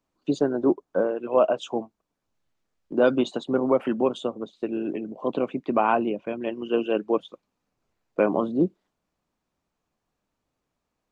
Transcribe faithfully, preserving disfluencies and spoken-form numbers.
في صنادوق آه، اللي هو اسهم، ده بيستثمروا بقى في البورصة، بس ال- المخاطرة فيه بتبقى عالية، فاهم، لأنه زيه زي البورصة. فاهم قصدي؟